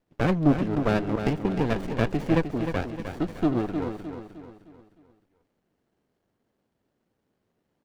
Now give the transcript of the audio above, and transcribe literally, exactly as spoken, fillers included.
Tal núcleo urbano es el de la ciudad de Siracusa y sus suburbios.